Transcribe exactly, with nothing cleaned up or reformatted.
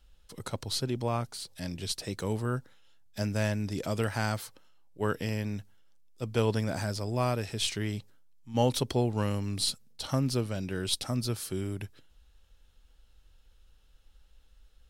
a couple city blocks and just take over. And then the other half, we're in a building that has a lot of history, multiple rooms, tons of vendors, tons of food.